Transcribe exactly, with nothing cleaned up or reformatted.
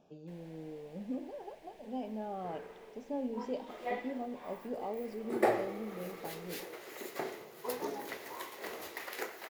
You right not? Just now you said a few hou- a few hours only you tell me very tired.